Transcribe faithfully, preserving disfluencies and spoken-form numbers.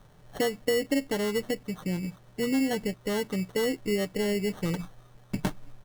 Saltó y preparó dos actuaciones, una en la que actuaba con Troy y otra de ellos sola.